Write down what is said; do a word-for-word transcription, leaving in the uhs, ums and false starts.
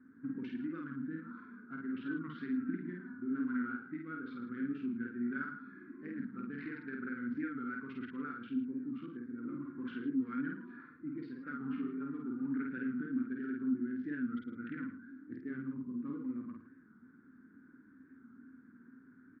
positivamente a que los alumnos se impliquen de una manera activa desarrollando su creatividad en estrategias de prevención del acoso escolar. Es un concurso que celebramos por segundo año y que se está consolidando como un referente en materia de convivencia en nuestra región. Este año hemos contado con la participación